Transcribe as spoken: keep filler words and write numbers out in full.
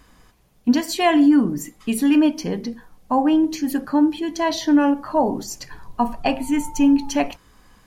Industrial use is limited owing to the computational cost of existing techniques.